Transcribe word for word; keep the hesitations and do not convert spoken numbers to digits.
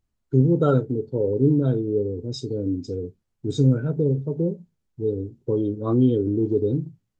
그보다 근데 더 어린 나이에 사실은 이제 우승을 하게 하고, 네, 거의 왕위에 오르게 된